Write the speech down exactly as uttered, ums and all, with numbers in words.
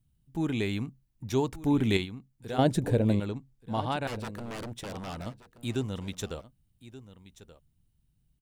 പൂരിലെയും ജോധ്പൂരിലെയും രാജ്ഘരണങ്ങളും മഹാരാജാക്കന്മാരും ചേർന്നാണ് ഇത് നിർമ്മിച്ചത്. ഇത് നിർമ്മിച്ചത്